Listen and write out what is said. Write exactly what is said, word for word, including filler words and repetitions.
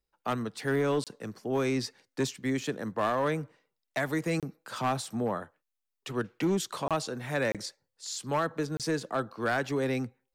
on materials, employees, distribution, and borrowing, everything costs more. To reduce costs and headaches, smart businesses are graduating